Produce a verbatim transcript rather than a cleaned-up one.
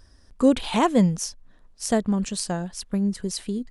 "Good heavens!" said Montresor, springing to his feet.